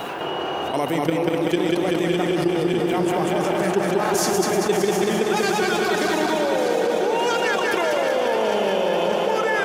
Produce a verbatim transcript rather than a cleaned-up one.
Ela vem pelo meio direito, vai terminar o jogo. Carlos Barbosa perde o clássico, vai interferir.